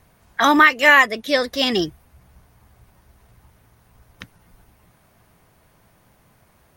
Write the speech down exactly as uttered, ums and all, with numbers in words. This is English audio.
Oh my God, they killed Kenny.